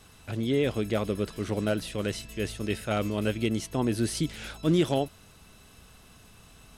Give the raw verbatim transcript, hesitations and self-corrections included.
Barnier regarde votre journal sur la situation des femmes en Afghanistan, mais aussi en Iran.